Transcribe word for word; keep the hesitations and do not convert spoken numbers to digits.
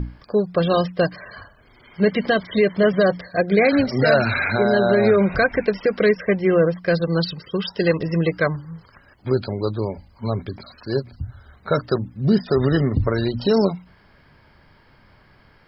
Пожалуйста, на пятнадцать лет назад оглянемся да. и назовем, как это все происходило, расскажем нашим слушателям и землякам. В этом году нам пятнадцать лет. Как-то быстро время пролетело.